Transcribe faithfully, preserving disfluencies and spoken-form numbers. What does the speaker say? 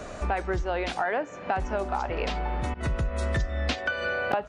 by Brazilian artist Beto Gotti.